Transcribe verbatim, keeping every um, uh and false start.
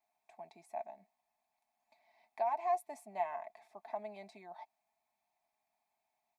twenty-seven. God has this knack for coming into your